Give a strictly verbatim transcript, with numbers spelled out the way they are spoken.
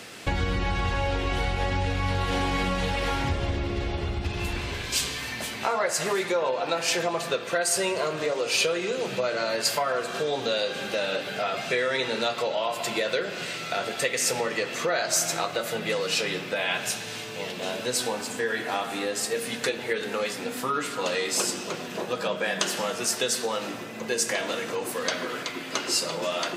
Alright, so here we go. I'm not sure how much of the pressing I'm going to be able to show you, but uh, as far as pulling the, the uh, bearing and the knuckle off together, uh, to take it somewhere to get pressed, I'll definitely be able to show you that. And uh, this one's very obvious. If you couldn't hear the noise in the first place, look how bad this one is. This, this one, this guy let it go forever. So, uh,